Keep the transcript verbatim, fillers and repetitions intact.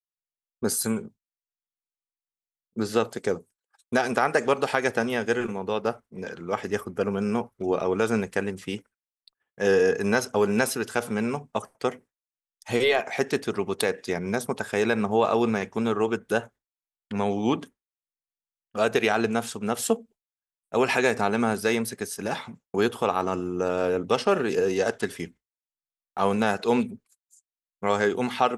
بس ن بالضبط كده. لأ، أنت عندك برضه حاجة تانية غير الموضوع ده، إن الواحد ياخد باله منّه و أو لازم نتكلّم فيه، آآ الناس أو الناس اللي بتخاف منّه أكتر، هي حتّة الروبوتات. يعني الناس متخيّلة إن هو أول ما يكون الروبوت ده موجود وقادر يعلّم نَفْسه بنَفْسه، أول حاجة هيتعلّمها إزاي يمسك السلاح ويدخل على ال البشر ي يقتّل فيهم، أو إنها تقوم هو هيقوم حرب